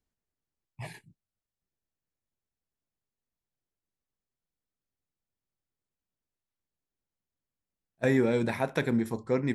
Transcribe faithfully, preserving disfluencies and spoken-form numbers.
ايوه ايوه، ده حتى كان بيفكرني